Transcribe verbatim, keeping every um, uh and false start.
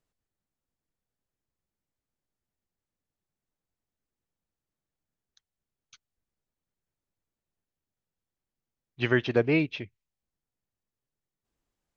Divertidamente?